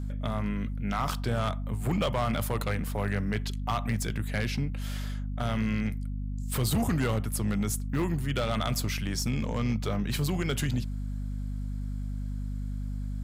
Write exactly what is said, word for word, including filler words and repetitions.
ähm, nach der wunderbaren, erfolgreichen Folge mit Art Meets Education ähm, versuchen wir heute zumindest irgendwie daran anzuschließen und ähm, ich versuche natürlich nicht